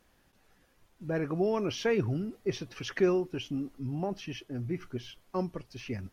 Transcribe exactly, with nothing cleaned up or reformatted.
By de gewoane seehûn is it ferskil tusken mantsjes en wifkes amper te sjen.